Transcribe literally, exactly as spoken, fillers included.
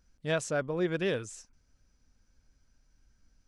Yes, I believe it is.